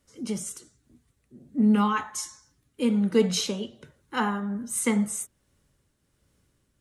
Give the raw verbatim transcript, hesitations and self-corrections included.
just not in good shape um, since